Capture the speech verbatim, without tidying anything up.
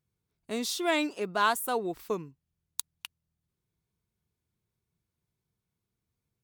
Nhwiren ebaasa wɔ fam.